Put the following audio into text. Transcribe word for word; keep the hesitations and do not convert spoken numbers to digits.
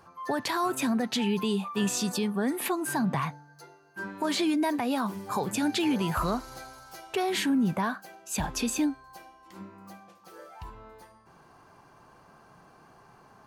我超强的治愈力令细菌闻风丧胆。我是云南白药口腔治愈礼盒，专属你的小确幸。